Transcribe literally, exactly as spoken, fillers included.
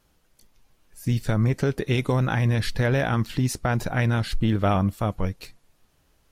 Sie vermittelt Egon eine Stelle am Fließband einer Spielwarenfabrik.